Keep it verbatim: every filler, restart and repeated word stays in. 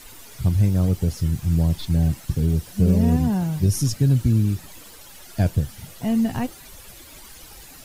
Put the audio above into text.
come hang out with us and, and watch Nat play with Phil. Yeah. This is going to be epic. And I